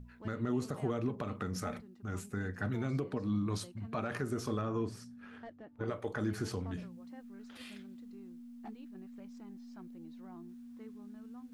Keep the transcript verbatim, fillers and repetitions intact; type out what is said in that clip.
Me, me gusta jugarlo para pensar, este, caminando por los parajes desolados del apocalipsis zombie.